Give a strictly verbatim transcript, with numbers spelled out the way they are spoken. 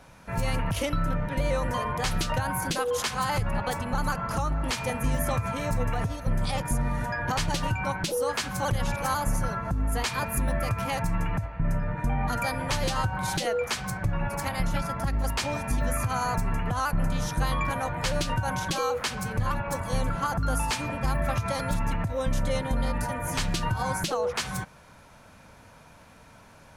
Wie ein Kind mit Blähungen, das die ganze Nacht schreit. Aber die Mama kommt nicht, denn sie ist auf Hero bei ihrem Ex. Papa liegt noch besoffen vor der Straße, sein Arzt mit der Cap hat eine neue abgeschleppt. So kann ein schlechter Tag was Positives haben. Lagen, die schreien, kann auch irgendwann schlafen. Die Nachbarin hat das Jugendamt verständigt, die Polen stehen in intensivem Austausch.